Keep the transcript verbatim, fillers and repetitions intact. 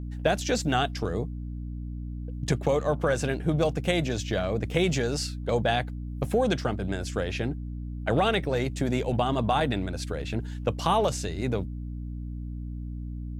That's just not true. To quote our president, who built the cages, Joe? The cages go back before the Trump administration, ironically, to the Obama-Biden administration. The policy, the